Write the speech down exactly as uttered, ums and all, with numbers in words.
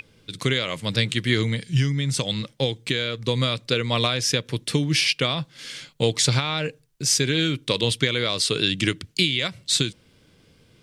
Korea, för man tänker på Heung-min Son, och eh, de möter Malaysia på torsdag, och så här ser det ut då. De spelar ju alltså i grupp E, Syd